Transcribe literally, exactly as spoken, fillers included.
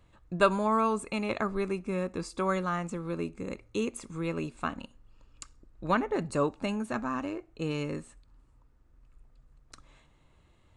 The morals in it are really good. The storylines are really good. It's really funny. One of the dope things about it is